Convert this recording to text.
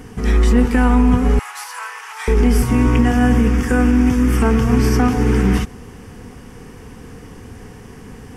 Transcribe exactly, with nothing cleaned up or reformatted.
Je le garde en moi, déçu de la vie comme une femme enceinte.